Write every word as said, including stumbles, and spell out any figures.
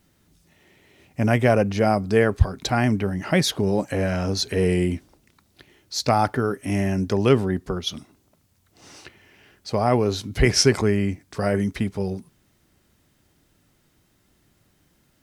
And I got a job there part-time during high school as a stocker and delivery person. So I was basically driving people